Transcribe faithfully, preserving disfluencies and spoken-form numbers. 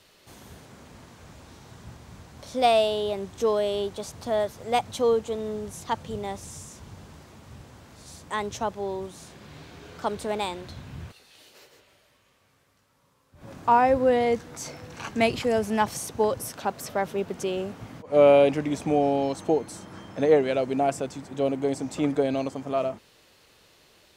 play and joy, just to let children's happiness and troubles come to an end? I would make sure there was enough sports clubs for everybody. Uh, introduce more sports in the area, that would be nicer to join going some teams going on or something like that.